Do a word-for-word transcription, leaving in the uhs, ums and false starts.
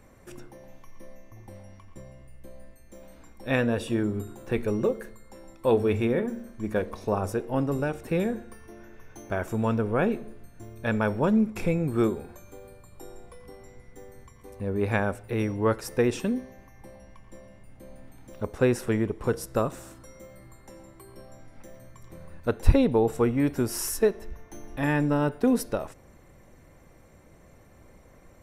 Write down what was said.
And as you take a look over here, we got closet on the left here, bathroom on the right, and my one king room. Here we have a workstation, a place for you to put stuff, a table for you to sit and uh, do stuff.